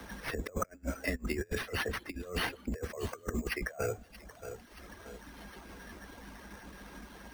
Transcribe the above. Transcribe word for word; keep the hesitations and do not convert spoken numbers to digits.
se tocan en diversos estilos de folclore musical.